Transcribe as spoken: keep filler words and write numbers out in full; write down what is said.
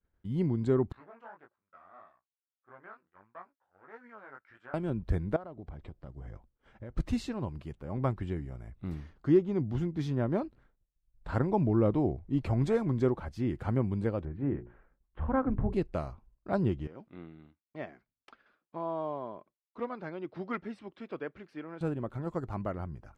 이 문제로 불공정하게 군다. 그러면 연방거래위원회가 규제하면 된다라고 밝혔다고 해요. 에프티씨로 넘기겠다. 연방규제위원회. 음. 그 얘기는 무슨 뜻이냐면 다른 건 몰라도 이 경제의 문제로 가지 가면 문제가 되지 철학은 포기했다라는 얘기예요. 음. 예. 어 그러면 당연히 구글, 페이스북, 트위터, 넷플릭스 이런 회사들이 막 강력하게 반발을 합니다.